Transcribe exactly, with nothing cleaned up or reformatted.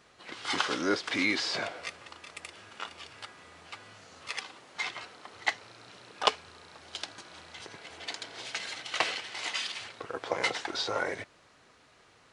For this piece, put our plans to the side.